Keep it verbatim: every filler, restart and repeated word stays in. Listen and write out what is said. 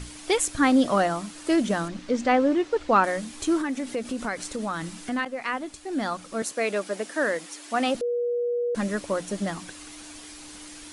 This piney oil, Thujone, is diluted with water two hundred fifty parts to one and either added to the milk or sprayed over the curds, one eighth one hundred quarts of milk.